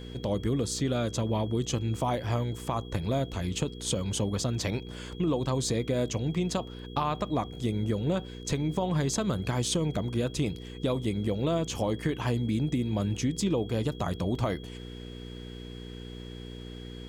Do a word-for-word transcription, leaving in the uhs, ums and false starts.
代表律師咧就話會盡快向法庭咧提出上訴嘅申請。咁路透社嘅總編輯阿德勒形容咧情況係新聞界傷感嘅一天，又形容咧裁決係緬甸民主之路嘅一大倒退。